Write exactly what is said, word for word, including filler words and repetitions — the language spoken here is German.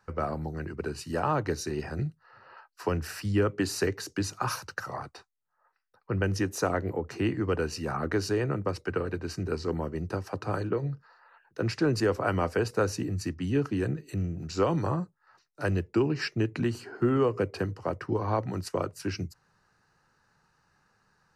Erwärmungen über das Jahr gesehen von vier bis sechs bis acht Grad. Und wenn Sie jetzt sagen, okay, über das Jahr gesehen, und was bedeutet das in der Sommer-Winter-Verteilung, dann stellen Sie auf einmal fest, dass Sie in Sibirien im Sommer eine durchschnittlich höhere Temperatur haben, und zwar zwischen